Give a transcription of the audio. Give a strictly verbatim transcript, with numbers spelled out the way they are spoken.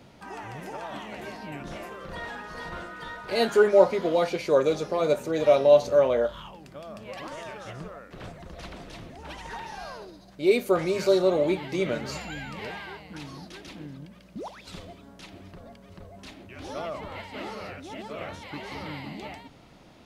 And three more people washed ashore. Those are probably the three that I lost earlier. Yay for measly little weak demons.